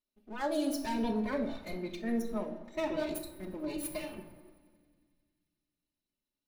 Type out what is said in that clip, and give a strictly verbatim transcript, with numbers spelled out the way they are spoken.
Wally is found in Burma and returns home, paralyzed from the waist down.